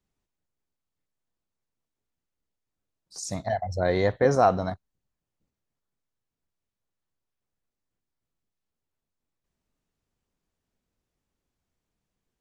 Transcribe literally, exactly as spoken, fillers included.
Sim, é, mas aí é pesado, né?